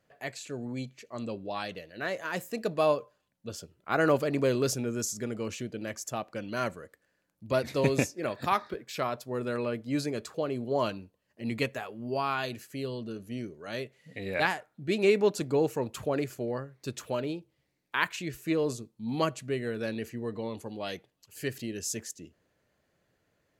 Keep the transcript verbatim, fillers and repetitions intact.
extra reach on the wide end. And I, I think about, listen, I don't know if anybody listening to this is going to go shoot the next Top Gun Maverick, but those, you know, cockpit shots where they're like using a twenty-one and you get that wide field of view, right? Yeah. That being able to go from twenty-four to twenty actually feels much bigger than if you were going from like fifty to sixty.